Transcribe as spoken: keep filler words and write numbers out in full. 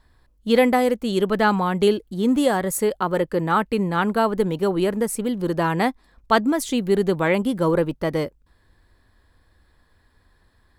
இரண்டாயிரத்தி இருபதாம் ஆண்டில், இந்திய அரசு அவருக்கு நாட்டின் நான்காவது மிக உயர்ந்த சிவில் விருதான பத்மஸ்ரீ விருது வழங்கி கௌரவித்தது.